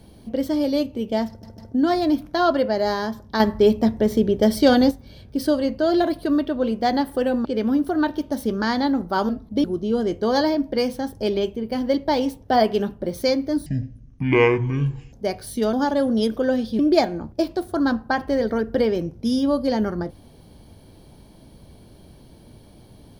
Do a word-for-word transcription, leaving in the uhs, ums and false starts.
empresas eléctricas no hayan estado preparadas ante estas precipitaciones, que sobre todo en la región metropolitana fueron. Queremos informar que esta semana nos vamos de ejecutivo de todas las empresas eléctricas del país para que nos presenten sus planes de acción. Vamos a reunir con los ejecutivos de invierno. Estos forman parte del rol preventivo que la normativa